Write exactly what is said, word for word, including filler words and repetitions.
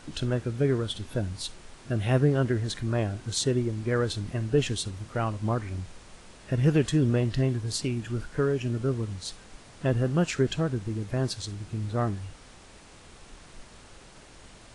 to make a vigorous defense, and having under his command a city and garrison ambitious of the crown of martyrdom, had hitherto maintained the siege with courage and abilities, and had much retarded the advances of the king's army.